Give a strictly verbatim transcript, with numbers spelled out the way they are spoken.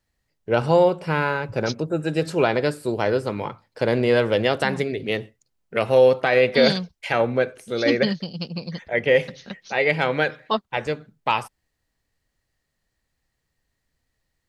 然后他可能不是直接出来那个书还是什么啊可能你的人要站嗯进里面，然后戴一个 嗯，helmet 之类的，OK，戴一个 helmet，我他就把